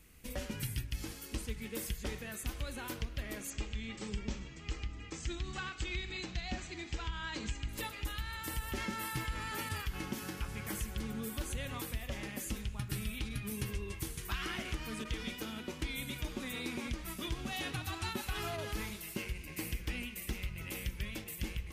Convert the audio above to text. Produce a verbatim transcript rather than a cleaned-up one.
Eu sei que desse jeito essa coisa acontece comigo. Sua timidez que me faz te amar. Pra ficar seguro você não oferece um abrigo. Vai, pois o teu encanto que me convém.